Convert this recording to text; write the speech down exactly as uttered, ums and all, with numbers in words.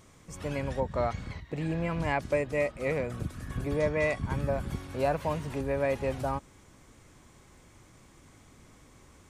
ఇస్తే నేను ఒక ప్రీమియం యాప్ అయితే give away and ear phones give away అయితే ఇద్దాం.